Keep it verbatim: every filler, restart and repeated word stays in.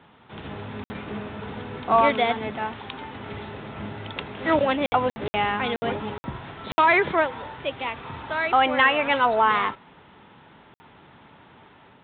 Oh, you're dead. You're one hit. I was, yeah. I know it. Sorry for pickaxe. Sorry. Oh, and for now you're gonna laugh.